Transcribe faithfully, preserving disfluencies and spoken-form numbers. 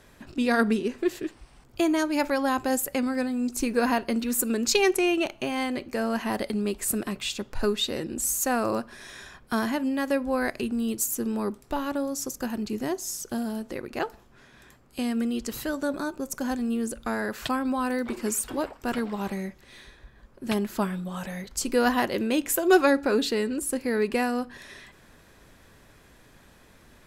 B R B. And now we have our lapis, and we're going to go ahead and do some enchanting and go ahead and make some extra potions. So uh, I have nether wart. I need some more bottles. Let's go ahead and do this. Uh, there we go. And we need to fill them up. Let's go ahead and use our farm water, because what better water than farm water to go ahead and make some of our potions. So here we go.